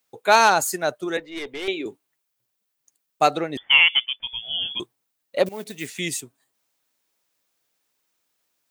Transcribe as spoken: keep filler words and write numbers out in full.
colocar assinatura de e-mail padronizado é muito difícil.